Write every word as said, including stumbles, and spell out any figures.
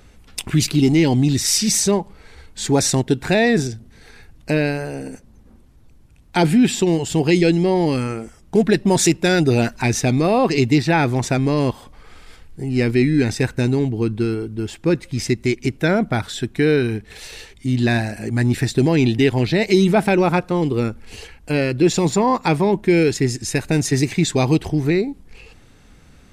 puisqu'il est né en mille six cent soixante-treize, euh, a vu son, son rayonnement euh, complètement s'éteindre à sa mort, et déjà avant sa mort, il y avait eu un certain nombre de, de spots qui s'étaient éteints parce que il a, manifestement il dérangeait, et il va falloir attendre euh, deux cents ans avant que ces, certains de ses écrits soient retrouvés.